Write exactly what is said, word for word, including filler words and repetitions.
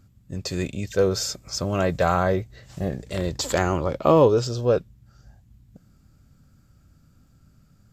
into the ethos. So when I die and, and it's found like, oh, this is what